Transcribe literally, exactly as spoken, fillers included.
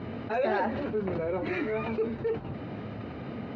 Bismillahirrahmanirrahim.